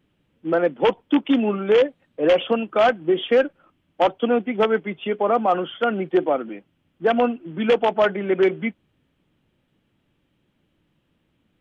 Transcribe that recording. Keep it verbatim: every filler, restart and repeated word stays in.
মানে ভর্তুকি মূল্যে রেশন কার্ড দেশের অর্থনৈতিকভাবে পিছিয়ে পড়া মানুষরা নিতে পারবে। যেমন বিলো প্রপার্টি লেভেল